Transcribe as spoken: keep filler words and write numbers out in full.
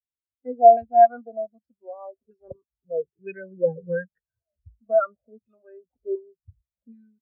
Hey guys, I haven't been able to vlog because I'm like literally at work, but I'm taking away to go to